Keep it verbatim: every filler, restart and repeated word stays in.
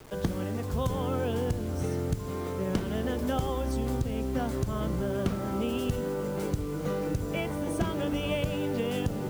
Joining the chorus, they're running a note to make the harmony. It's the song of the angels,